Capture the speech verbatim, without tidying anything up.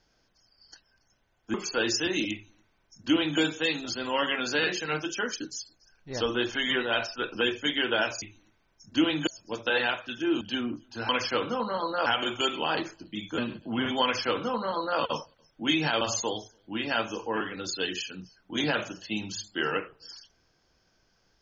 The groups they see doing good things in organization are the churches. Yeah. So they figure that's the, they figure that's doing good, what they have to do, do to want to show, no, no, no, have a good life, to be good. And we want to show, no, no, no. We have hustle, we have the organization, we have the team spirit.